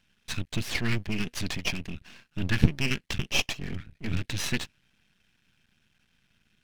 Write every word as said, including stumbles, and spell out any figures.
to have to throw bullets at each other, and if a bullet touched you, you had to sit